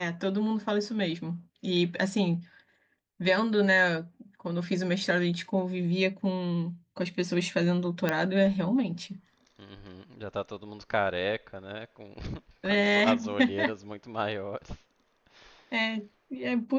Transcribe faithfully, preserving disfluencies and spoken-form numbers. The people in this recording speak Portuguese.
É, todo mundo fala isso mesmo. E, assim, vendo, né, quando eu fiz o mestrado, a gente convivia com, com as pessoas fazendo doutorado, é realmente. Uhum. Já tá todo mundo careca, né? Com, com as, É, as olheiras muito maiores. é, é